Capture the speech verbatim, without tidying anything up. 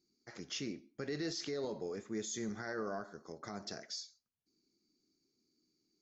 exactly cheap, but it is scalable if we assume hierarchical context.